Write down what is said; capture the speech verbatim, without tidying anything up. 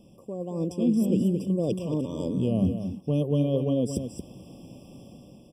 core volunteers mm-hmm. that you can really count on. Yeah. yeah. When when a, when a